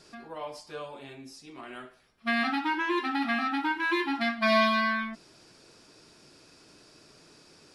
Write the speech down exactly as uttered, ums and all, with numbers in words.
we're all still in C minor.